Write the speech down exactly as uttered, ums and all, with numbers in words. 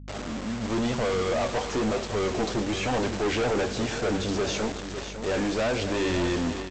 venir euh, apporter notre contribution à des projets relatifs à l'utilisation et à l'usage des